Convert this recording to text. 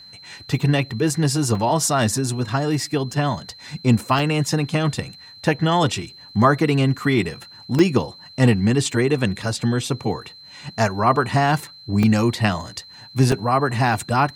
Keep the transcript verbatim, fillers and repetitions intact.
to connect businesses of all sizes with highly skilled talent in finance and accounting, technology, marketing and creative, legal, and administrative and customer support. At Robert Half, we know talent. Visit robert half dot